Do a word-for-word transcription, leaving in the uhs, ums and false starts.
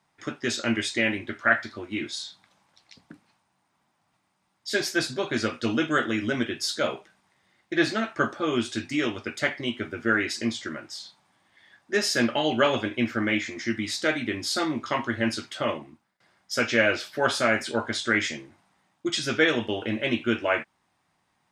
put this understanding to practical use. Since this book is of deliberately limited scope, it is not proposed to deal with the technique of the various instruments. This and all relevant information should be studied in some comprehensive tome, such as Forsyth's Orchestration, which is available in any good library.